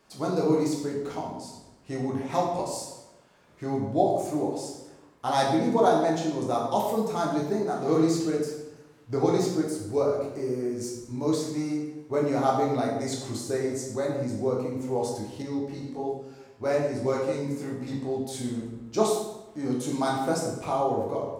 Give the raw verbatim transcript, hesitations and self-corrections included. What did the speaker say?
When the Holy Spirit comes, He would help us. He would walk through us. And I believe what I mentioned was that oftentimes we think that the Holy Spirit, the Holy Spirit's work is mostly when you're having like these crusades, when He's working through us to heal people, when He's working through people to just, you know, to manifest the power of God.